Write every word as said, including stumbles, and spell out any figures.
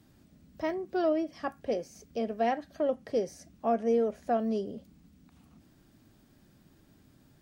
Pen-blwydd hapus i'r ferch lwcus oddi wrthon ni.